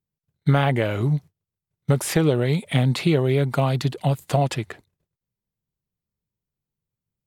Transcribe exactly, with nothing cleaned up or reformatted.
MAGO, maxillary anterior guided orthotic.